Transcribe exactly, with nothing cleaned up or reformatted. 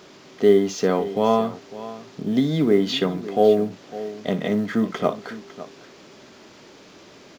Tay Seow Huah, Lee Wei Song Paul and Andrew Clarke